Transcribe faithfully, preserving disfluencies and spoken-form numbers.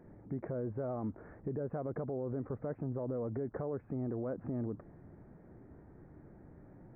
because um, it does have a couple of imperfections, although a good color sand or wet sand would